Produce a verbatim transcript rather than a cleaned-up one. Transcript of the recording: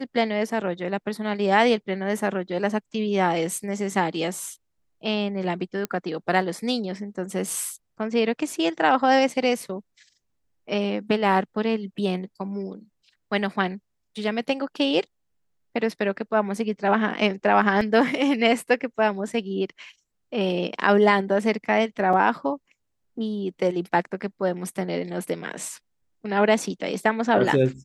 el pleno desarrollo de la personalidad y el pleno desarrollo de las actividades necesarias en el ámbito educativo para los niños. Entonces, considero que sí, el trabajo debe ser eso, eh, velar por el bien común. Bueno, Juan, yo ya me tengo que ir, pero espero que podamos seguir trabaja- eh, trabajando en esto, que podamos seguir eh, hablando acerca del trabajo y del impacto que podemos tener en los demás. Un abracito, ahí estamos hablando. Gracias.